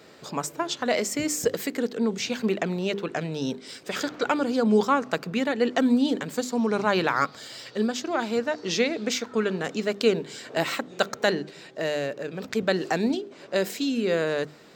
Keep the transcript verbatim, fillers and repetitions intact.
خمسطعش على أساس فكرة أنه باش يحمي الأمنيات والأمنيين. في حقيقة الأمر هي مغالطة كبيرة للأمنيين أنفسهم وللرأي العام. المشروع هذا جاء باش يقول لنا إذا كان حد تقتل من قبل الأمني في